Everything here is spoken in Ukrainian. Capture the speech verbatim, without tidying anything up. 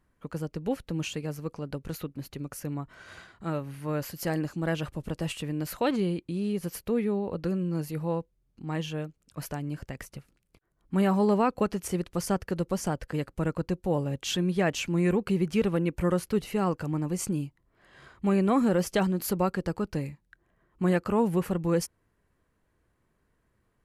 казати був, тому що я звикла до присутності Максима в соціальних мережах, попри те, що він на Сході, і зацитую один з його майже останніх текстів. «Моя голова котиться від посадки до посадки, як перекоти поле, чи м'яч, мої руки відірвані проростуть фіалками навесні. Мої ноги розтягнуть собаки та коти. Моя кров вифарбує